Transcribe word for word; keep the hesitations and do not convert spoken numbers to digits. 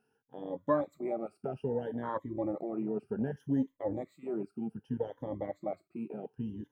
Uh, but we have a special right now. If you want to order yours for next week or next year, it's schoolfortwo dot com backslash P L P. Use